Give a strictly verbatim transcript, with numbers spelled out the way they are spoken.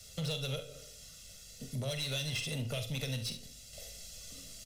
of the body vanished in cosmic energy.